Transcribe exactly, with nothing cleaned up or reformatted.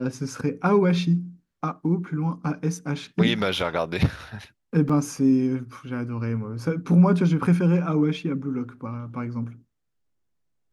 Ah, ce serait Aoashi. A O plus loin A S H I. Oui, bah j'ai regardé. Eh ben, c'est. Pff, j'ai adoré, moi. Ça- pour moi, tu vois, j'ai préféré Aoashi à Blue Lock, par, par exemple.